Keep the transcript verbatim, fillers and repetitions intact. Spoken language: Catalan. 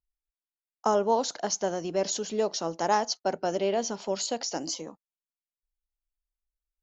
El bosc està de diversos llocs alterats per pedreres a força extensió.